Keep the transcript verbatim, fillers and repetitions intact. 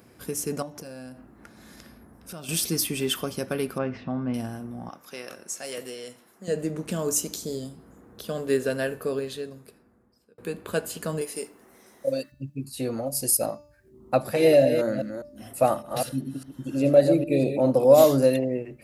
précédentes. euh, Enfin, juste les sujets, je crois qu'il n'y a pas les corrections, mais euh, bon, après, euh, ça, il y a des, il y a des bouquins aussi qui, qui ont des annales corrigées, donc ça peut être pratique en effet. Ouais, effectivement, c'est ça. Après, euh, enfin, j'imagine qu'en droit, vous allez